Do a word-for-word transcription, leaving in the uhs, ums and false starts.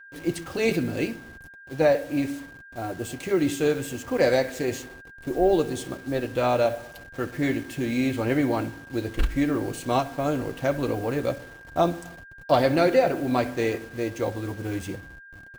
It's clear to me that if uh, the security services could have access to all of this metadata for a period of two years on everyone with a computer or a smartphone or a tablet or whatever, um, I have no doubt it will make their, their job a little bit easier.